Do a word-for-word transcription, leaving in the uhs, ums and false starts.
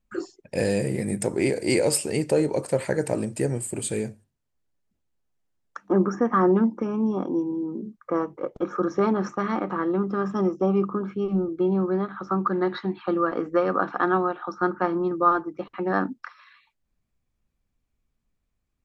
آه يعني طب ايه ايه اصلا ايه طيب اكتر حاجة اتعلمتيها من الفروسية؟ بصي اتعلمت يعني يعني ك- الفروسية نفسها اتعلمت مثلا ازاي بيكون في بيني وبين الحصان كونكشن حلوة، ازاي ابقى في انا والحصان فاهمين بعض. دي حاجة